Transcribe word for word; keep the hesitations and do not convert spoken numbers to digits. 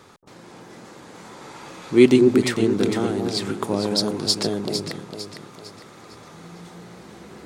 Reading between the lines requires understanding.